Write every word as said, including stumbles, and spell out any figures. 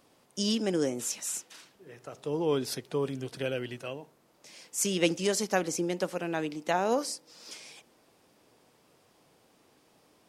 y menudencias. ¿Está todo el sector industrial habilitado? Sí, veintidós establecimientos fueron habilitados.